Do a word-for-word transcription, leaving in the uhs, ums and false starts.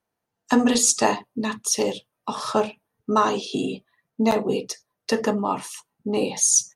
Ymryste, natur, ochr, mae hi, newid, dy gymorth, nes.